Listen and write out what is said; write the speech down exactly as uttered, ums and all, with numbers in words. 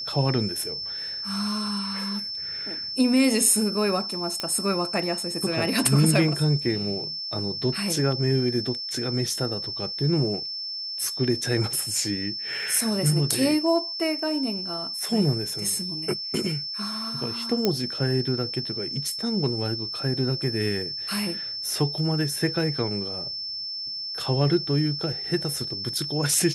変わるんですよ。ああ、イメージすごい湧きました。すごいわかりやすい説とか、明ありがとうございます。人間関係も、あの、どっはい。ちが目上でどっちが目下だとかっていうのも作れちゃいますし、なそうですね。ので、敬語って概念がそうないでなんですよね。すもんね。だから一あ文字変えるだけというか、一単語の和訳変えるだけで、あ、はい。そこまで世界観が変わるというか、下手するとぶち壊して